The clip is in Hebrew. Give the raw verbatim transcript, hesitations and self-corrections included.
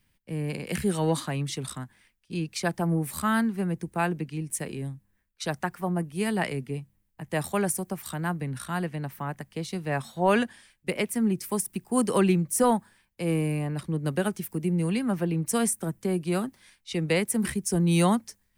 איך ייראו החיים שלך. כי כשאתה מאובחן ומטופל בגיל צעיר, כשאתה כבר מגיע להגה, אתה יכול לעשות הבחנה בינך לבין הפרעת הקשב, ויכול בעצם לתפוס פיקוד או למצוא, אנחנו נדבר על תפקודים ניהולים, אבל למצוא אסטרטגיות שהן בעצם חיצוניות,